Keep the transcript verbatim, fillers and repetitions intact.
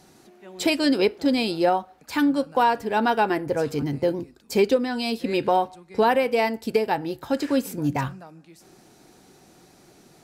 최근 웹툰에 이어 창극과 드라마가 만들어지는 등 재조명에 힘입어 부활에 대한 기대감이 커지고 있습니다.